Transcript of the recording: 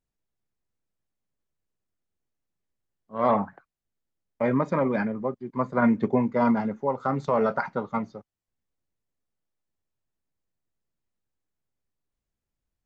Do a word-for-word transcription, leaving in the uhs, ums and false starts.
اه. طيب مثلا يعني البادجت مثلا تكون كام؟ يعني فوق الخمسة ولا تحت الخمسة؟